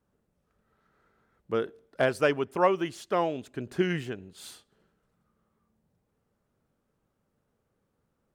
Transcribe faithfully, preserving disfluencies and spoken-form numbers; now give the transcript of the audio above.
But as they would throw these stones, contusions